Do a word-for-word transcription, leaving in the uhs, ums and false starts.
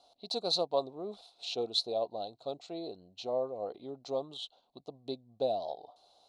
He took us up on the roof, showed us the outlying country, and jarred our eardrums with the big bell.